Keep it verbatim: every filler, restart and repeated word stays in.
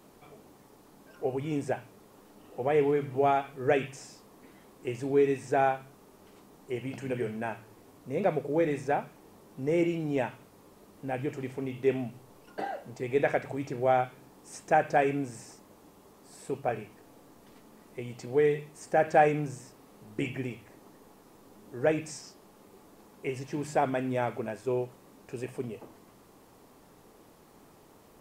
obuyinza oba yeweebwa rights eziweereza ebintu bino byonna naye nga mu kuweereza n'erinnya nalyo tulifuniddemu nti egenda kati kuyitibwa Star Times Super League eyitibwe Star Times Big League. Rights ezikyusa amannya ago nazo tuzifunye.